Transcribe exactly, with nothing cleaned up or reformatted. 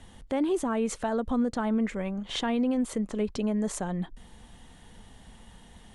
Then his eyes fell upon the diamond ring, shining and scintillating in the sun.